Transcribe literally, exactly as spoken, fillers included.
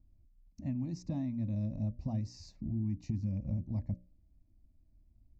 and we're staying at a, a place which is a, a like a